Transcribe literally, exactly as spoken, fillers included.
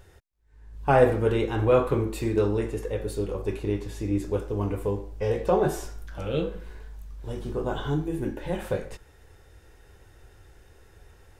Hi everybody, and welcome to the latest episode of the Curator Series with the wonderful Eric Thomas. Hello. Like you got that hand movement perfect.